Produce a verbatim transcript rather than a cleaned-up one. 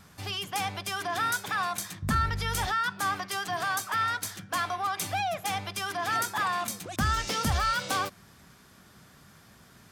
Please let me do the hump hump. Mama do the hump, mama do the hump hump. Mama, won't you please let me do the hump hump. Mama do the hump hump.